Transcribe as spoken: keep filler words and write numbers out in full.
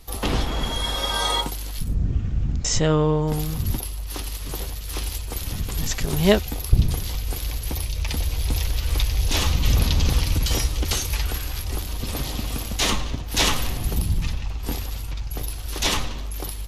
So let's come here.